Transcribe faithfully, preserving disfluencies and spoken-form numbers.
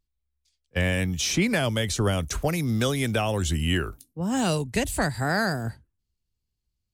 And she now makes around twenty million dollars a year. Whoa, good for her.